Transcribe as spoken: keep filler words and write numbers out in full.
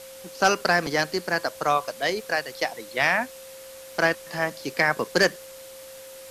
សិលប្រែម្យ៉ាងទៀតប្រែតែប្រកដីប្រែតែចរិយាប្រែថាជាការប្រព្រឹត្ត